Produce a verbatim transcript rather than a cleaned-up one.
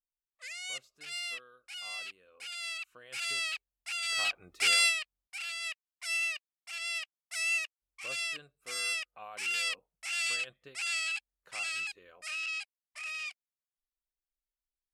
Bustin' Fur Audio, Frantic Cottontail. Bustin' Fur Audio, Frantic Cottontail.